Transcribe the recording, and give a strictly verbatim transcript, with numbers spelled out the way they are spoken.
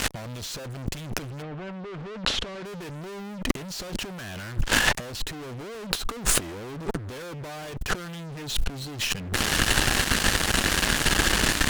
On the seventeenth of November, Hood started and moved in such a manner as to avoid Schofield, thereby turning his position.